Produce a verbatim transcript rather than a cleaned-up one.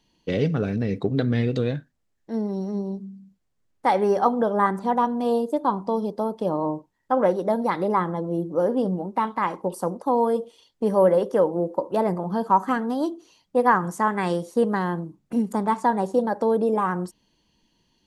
dễ mà lại cái này cũng đam mê của tôi á. Ừ, ừ. Tại vì ông được làm theo đam mê, chứ còn tôi thì tôi kiểu lúc đấy chỉ đơn giản đi làm là vì bởi vì muốn trang trải cuộc sống thôi. Vì hồi đấy kiểu cũng, gia đình cũng hơi khó khăn ấy. Chứ còn sau này khi mà thành ra sau này khi mà tôi đi làm